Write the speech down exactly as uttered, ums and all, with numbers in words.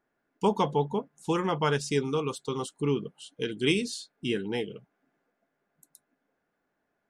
Poco a poco fueron apareciendo los tonos crudos, el gris y el negro.